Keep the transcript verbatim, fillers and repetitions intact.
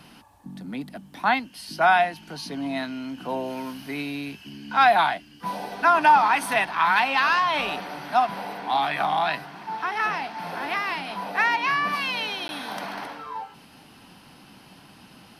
to meet a pint-sized Persimmon called the Aye Aye. No, no, I said Aye Aye, not Aye Aye. Aye Aye, Aye Aye, Aye Aye.